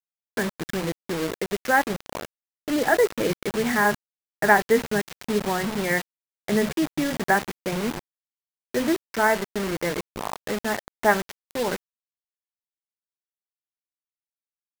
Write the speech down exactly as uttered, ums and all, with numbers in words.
between the two is a driving force. In the other case, if we have about this much P one here, and then P two is about the same, then this drive is going to be very small. It's not that much force